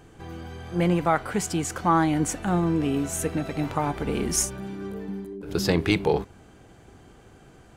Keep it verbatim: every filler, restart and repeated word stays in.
Many of our Christie's clients own these significant properties. The same people.